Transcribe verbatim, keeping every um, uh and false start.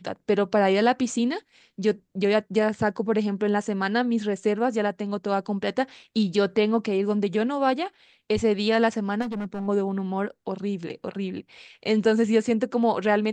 pero para ir a la piscina, yo, yo ya, ya saco, por ejemplo, en la semana mis reservas, ya la tengo toda completa y yo tengo que ir donde yo no vaya, ese día de la semana yo me pongo de un humor horrible, horrible. Entonces yo siento como realmente